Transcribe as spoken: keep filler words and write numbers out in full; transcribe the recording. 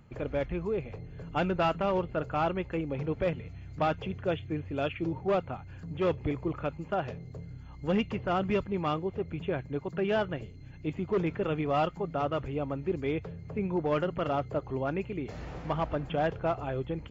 लेकर बैठे हुए हैं। अन्नदाता और सरकार में कई महीनों पहले बातचीत का सिलसिला शुरू हुआ था, जो अब बिल्कुल खत्म सा है। वही किसान भी अपनी मांगों से पीछे हटने को तैयार नहीं। इसी को लेकर रविवार को दादा भैया मंदिर में सिंघू बॉर्डर पर रास्ता खुलवाने के लिए महापंचायत का आयोजन किया।